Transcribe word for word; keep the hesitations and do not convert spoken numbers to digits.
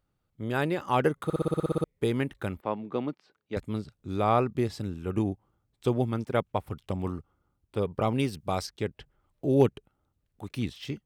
میانہِ آرڈرُٕ خٲطرٕ چھِ پیمیٚنٹ کنفٔرم گٔمٕژ یتھ مَنٛز لال بیسن لٔڈّوٗ، ژٔووُہ منٛترٛا پَفڈ توٚمُل تہٕ برٛاونیٖز باسکٮ۪ٹ اوٹ کُکیٖز چِھ؟